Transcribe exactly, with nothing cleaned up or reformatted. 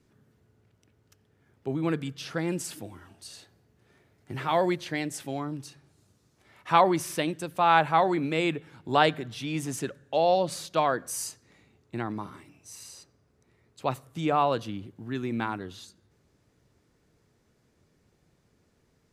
But we want to be transformed. And how are we transformed? How are we sanctified? How are we made like Jesus? It all starts in our minds. That's why theology really matters.